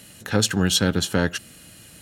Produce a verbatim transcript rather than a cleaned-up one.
customer satisfaction